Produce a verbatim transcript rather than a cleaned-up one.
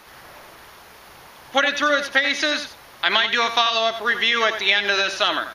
Put it through its paces. I might do a follow-up review at the end of the summer.